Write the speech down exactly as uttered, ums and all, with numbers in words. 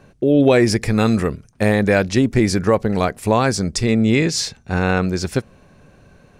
always a conundrum, and our G Ps are dropping like flies in ten years. Um, there's a